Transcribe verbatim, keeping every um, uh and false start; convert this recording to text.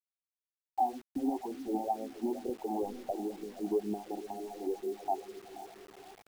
han sido considerados siempre como las experiencias más cercanas de lo que es